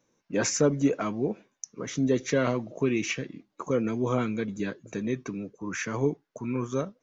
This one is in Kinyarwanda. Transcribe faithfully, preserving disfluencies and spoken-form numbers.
Yasabye abo bashinjacyaha gukoresha ikoranabuhanga rya internet mu kurushaho kunoza